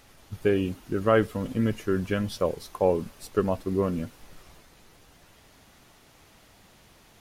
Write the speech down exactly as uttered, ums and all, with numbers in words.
They derive from immature germ cells called spermatogonia.